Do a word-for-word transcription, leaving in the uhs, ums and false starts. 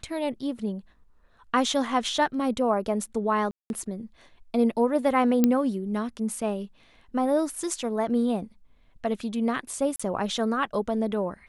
turn at evening, I shall have shut my door against the wild huntsman, and in order that I may know you, knock and say, 'My little sister, let me in.' But if you do not say so, I shall not open the door.